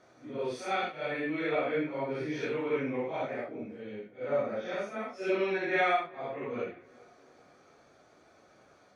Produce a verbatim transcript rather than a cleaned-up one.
lo S A C, care noi îl avem, că au găsit niște droguri îngropate acum pe perioada aceasta, să nu ne dea aprobări.